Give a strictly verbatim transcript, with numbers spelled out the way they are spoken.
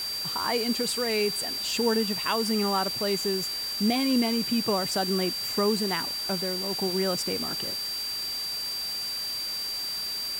High interest rates and the shortage of housing in a lot of places, many, many people are suddenly frozen out of their local real estate market.